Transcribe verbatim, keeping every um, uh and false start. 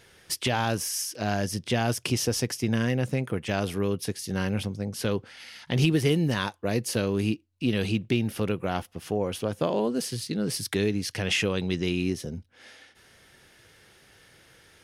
It's Jazz, uh, is it Jazz Kisa sixty-nine, I think, or Jazz Road sixty-nine or something. So, and he was in that, right? So he, you know, he'd been photographed before. So I thought, oh, this is, you know, this is good. He's kind of showing me these. And